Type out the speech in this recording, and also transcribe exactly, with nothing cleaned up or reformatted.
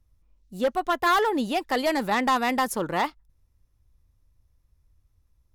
எப்ப பாத்தாலும் நீ ஏன் கல்யாணம் வேண்டாம் வேண்டாம் சொல்ற?